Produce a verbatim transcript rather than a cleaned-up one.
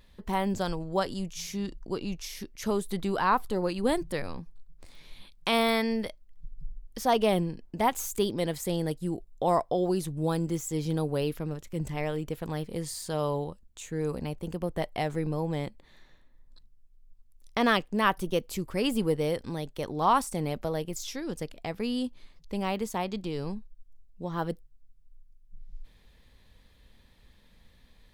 Depends on what you cho- what you cho- chose to do after what you went through. And so again, that statement of saying like you are always one decision away from an entirely different life is so true. And I think about that every moment. And not, not to get too crazy with it and like get lost in it, but like it's true. It's like everything I decide to do will have a